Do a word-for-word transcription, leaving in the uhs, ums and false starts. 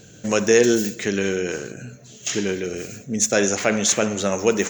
modèle que le, que le, le ministère des Affaires municipales nous envoie, des